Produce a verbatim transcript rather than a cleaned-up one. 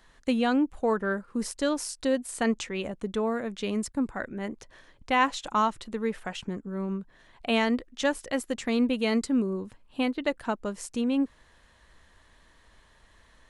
The young porter, who still stood sentry at the door of Jane's compartment, dashed off to the refreshment room, and, just as the train began to move, handed a cup of steaming